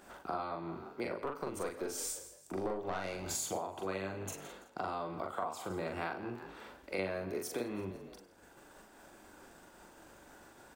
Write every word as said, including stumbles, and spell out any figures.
Um, you know, Brooklyn's like this low-lying swampland um, across from Manhattan, and it's been